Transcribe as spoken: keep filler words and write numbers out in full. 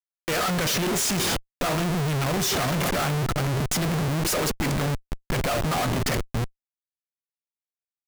Er engagiert sich darüber hinaus stark für eine qualifizierte Berufsausbildung der Gartenarchitekten.